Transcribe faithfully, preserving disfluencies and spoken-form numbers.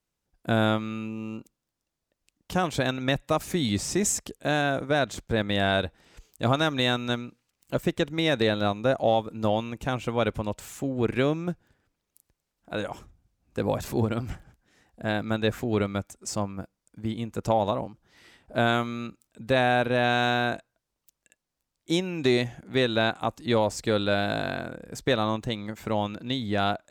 Um, kanske en metafysisk uh, världspremiär. Jag har nämligen um, jag fick ett meddelande av någon, kanske var det på något forum. Eller ja, det var ett forum. Uh, men det är forumet som vi inte talar om. Um, där uh, Indy ville att jag skulle spela någonting från nya